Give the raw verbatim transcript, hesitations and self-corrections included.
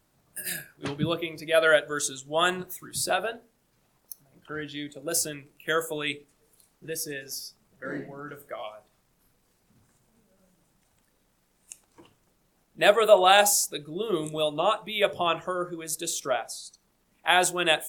We will be looking together at verses one through seven. I encourage you to listen carefully. This is the very word of God. Nevertheless, the gloom will not be upon her who is distressed, as when at